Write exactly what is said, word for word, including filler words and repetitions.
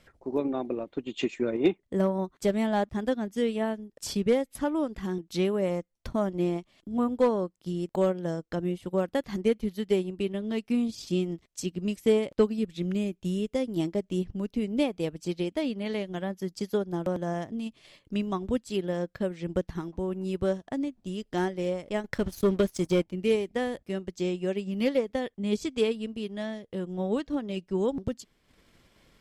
그거 남발라 토지 제주야이 로 자면라 단단한 저야 집에 차론 당 제외 토네 원고기 걸러 감유슈거다 단대 뒤주대 인비는 균신 지금 믹세 독입 짐네 디다 냥가디 무투네 대버지레다 이내래 ngaran즈 지조 나로라 니 미망부지러 컵림부 당부 니버 아니 디간레 양컵솜버 지제 딘데다 겸버제 요리 이내래다 내시대 인비는 ng오토네 교 무지